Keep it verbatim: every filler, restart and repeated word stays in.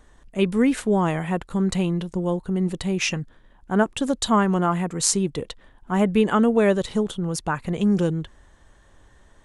A brief wire had contained the welcome invitation, and up to the time when I had received it, I had been unaware that Hilton was back in England.